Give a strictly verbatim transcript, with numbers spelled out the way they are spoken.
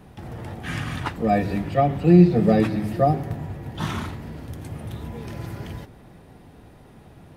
Rising trot, please, a rising trot.